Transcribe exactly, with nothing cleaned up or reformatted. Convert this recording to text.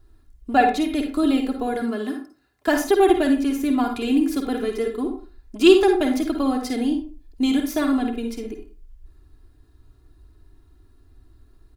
Budget ఎక్కువ లేకపోవడం వల్ల కష్టపడి పనిచేసే మా క్లీనింగ్ సూపర్వైజర్కు జీతం పెంచకపోవచ్చని నిరుత్సాహమనిపించింది.